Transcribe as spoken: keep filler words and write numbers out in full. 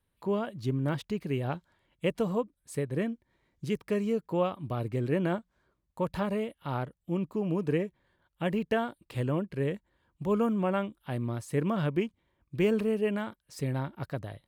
ᱠᱚᱣᱟᱜ ᱡᱤᱢᱱᱟᱥᱴᱤᱠ ᱨᱮᱭᱟᱜ ᱮᱛᱚᱦᱚᱵ ᱥᱮᱫᱨᱮᱱ ᱡᱤᱛᱠᱟᱹᱨᱤᱭᱟᱹ ᱠᱚᱣᱟᱜ ᱵᱟᱨᱜᱮᱞ ᱨᱮᱱᱟᱜ ᱠᱚᱴᱷᱟᱨᱮ ᱟᱨ ᱩᱱᱠᱩ ᱢᱩᱫᱽᱨᱮ ᱟᱹᱰᱤᱴᱟᱜ ᱠᱷᱮᱞᱚᱸᱰ ᱨᱮ ᱵᱚᱞᱚᱱ ᱢᱟᱲᱟᱝ ᱟᱭᱢᱟ ᱥᱮᱨᱢᱟ ᱦᱟᱹᱵᱤᱡ ᱵᱮᱞ ᱨᱮ ᱨᱮᱱᱟᱜ ᱥᱮᱬᱟ ᱟᱠᱟᱫᱟᱭ ᱾